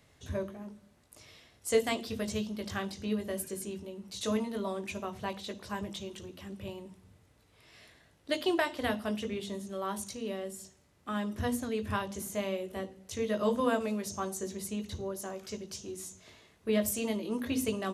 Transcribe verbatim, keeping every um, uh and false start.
programme. So thank you for taking the time to be with us this evening to join in the launch of our flagship Climate Change Week campaign. Looking back at our contributions in the last two years, I'm personally proud to say that through the overwhelming responses received towards our activities, we have seen an increasing number